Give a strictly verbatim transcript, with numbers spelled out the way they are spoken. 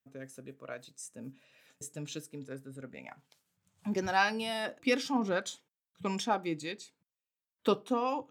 to jak sobie poradzić z tym, z tym wszystkim, co jest do zrobienia. Generalnie pierwszą rzecz, którą trzeba wiedzieć, to to,